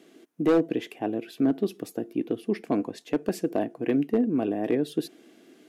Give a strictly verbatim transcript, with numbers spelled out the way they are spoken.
Dėl prieš kelerius metus pastatytos užtvankos čia pasitaiko rimti maliarijos susirgimai.